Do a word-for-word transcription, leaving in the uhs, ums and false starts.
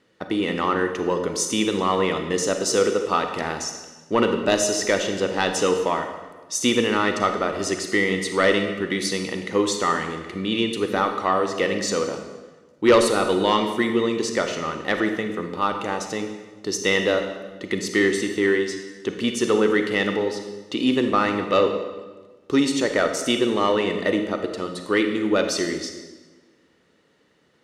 Happy and honored to welcome Steve and Lolly on this episode of the podcast. One of the best discussions I've had so far. Steven and I talk about his experience writing, producing, and co-starring in Comedians Without Cars Getting Soda. We also have a long freewheeling discussion on everything from podcasting, to stand-up, to conspiracy theories, to pizza delivery cannibals, to even buying a boat. Please check out Stephen Lolly and Eddie Pepitone's great new web series.